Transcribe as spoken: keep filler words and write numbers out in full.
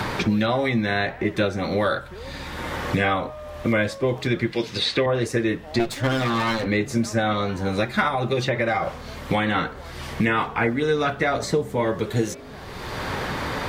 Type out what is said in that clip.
knowing that it doesn't work. Now, when I spoke to the people at the store, they said it did turn on, it made some sounds, and I was like, huh, I'll go check it out. Why not? Now, I really lucked out so far because